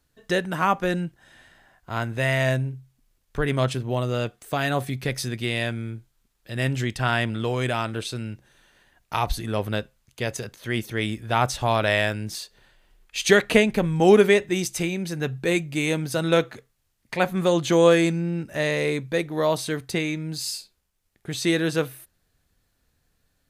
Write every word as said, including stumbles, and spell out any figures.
didn't happen. And then pretty much with one of the final few kicks of the game in injury time, Lloyd Anderson, absolutely loving it, gets it at three three. That's how it ends. Stuart King can motivate these teams in the big games. And look, Cliftonville join a big roster of teams. Crusaders have